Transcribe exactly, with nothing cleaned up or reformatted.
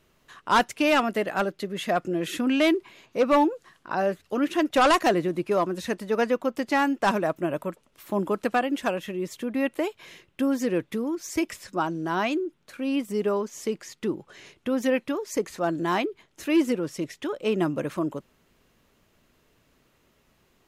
আজকে আমাদের আলোচ্য বিষয় আপনারা শুনলেন, এবং অনুষ্ঠান চলাকালে যদি কেউ আমাদের সাথে যোগাযোগ করতে চান তাহলে আপনারা ফোন করতে পারেন সরাসরি স্টুডিওতে two zero two six one nine three zero six two two zero two six one nine three zero six two এই নম্বরে ফোন করতে